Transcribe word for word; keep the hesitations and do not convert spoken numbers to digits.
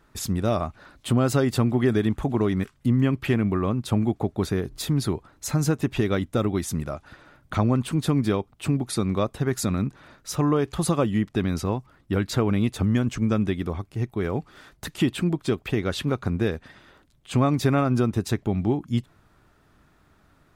있습니다. 주말 사이 전국에 내린 폭우로 인해 인명피해는 물론 전국 곳곳에 침수, 산사태 피해가 잇따르고 있습니다. 강원 충청 지역 충북선과 태백선은 선로에 토사가 유입되면서 열차 운행이 전면 중단되기도 했고요. 특히 충북 지역 피해가 심각한데 중앙재난안전대책본부 이